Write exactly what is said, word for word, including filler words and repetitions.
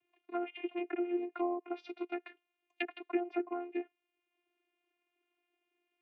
Mężczyźnie krążyli koło prostytutek, jak tokujące gołębie.